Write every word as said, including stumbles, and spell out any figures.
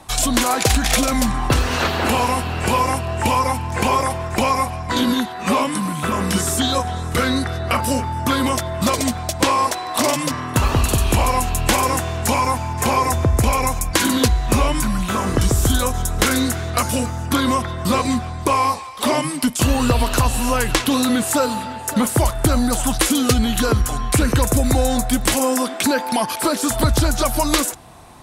som jeg ikke kan glemme. Potter, potter, potter, potter, potter ind i lommen. Jeg siger, penge er problemer, lad dem bare komme. Potter, potter, potter, potter, potter ind i lommen. Jeg siger, penge er problemer, lad dem bare komme. Det troede jeg var krasset af, døde i min selv. Men fuck dem, jeg slog tiden ihjel. Tænker på måden, de prøvede at knække mig. Fængselsbetjent, jeg får lyst.